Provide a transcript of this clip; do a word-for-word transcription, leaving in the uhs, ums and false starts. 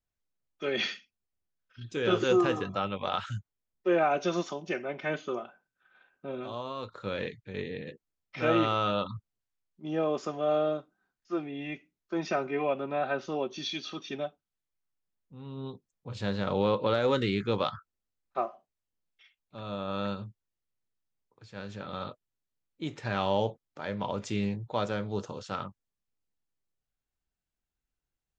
对，对啊，这就是个太简单了吧？对啊，就是从简单开始嘛。嗯，哦，可以可以，可以。那你有什么字谜分享给我的呢？还是我继续出题呢？嗯，我想想，我我来问你一个吧。好，呃，我想想啊，一条白毛巾挂在木头上，